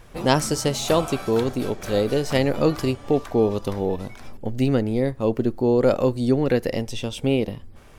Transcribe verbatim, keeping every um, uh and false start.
Naast de zes Shanty-koren die optreden, zijn er ook drie popkoren te horen. Op die manier hopen de koren ook jongeren te enthousiasmeren.